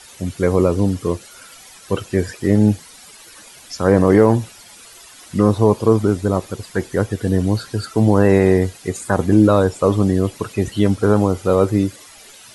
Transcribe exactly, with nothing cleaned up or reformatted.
complejo el asunto, porque es que, ¿sabe, novio? Nosotros desde la perspectiva que tenemos, que es como de estar del lado de Estados Unidos, porque siempre se ha mostrado así,